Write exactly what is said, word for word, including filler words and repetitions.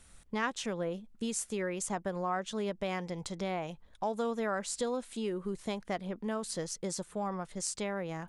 Naturally, these theories have been largely abandoned today, although there are still a few who think that hypnosis is a form of hysteria.